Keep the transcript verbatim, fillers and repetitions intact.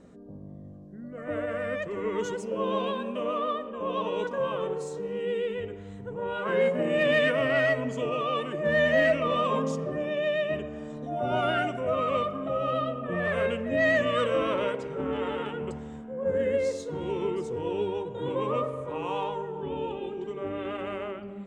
Let us wander not unseen by the elms on hillocks green, while the plowman near at hand whistles over far road land.